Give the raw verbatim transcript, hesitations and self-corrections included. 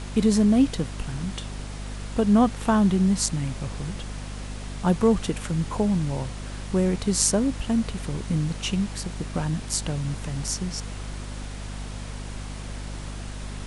It is a native plant, but not found in this neighbourhood. I brought it from Cornwall, where it is so plentiful in the chinks of the granite stone fences.